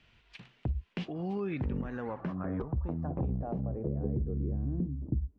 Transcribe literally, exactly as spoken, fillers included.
Uy, dumalawa pa kayo. Kitang-kita pa rin ni Idol yan.